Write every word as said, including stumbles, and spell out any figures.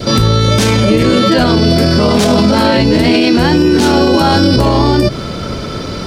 You don't recall my name and no one born